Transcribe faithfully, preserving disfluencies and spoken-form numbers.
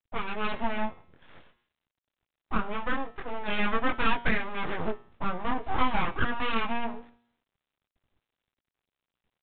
แต่ยังไงคือต่างยังต้องทำงานแล้วก็ใช้ตังค์นะคะต่างต้องช่วยเหลือพ่อแม่ด้วย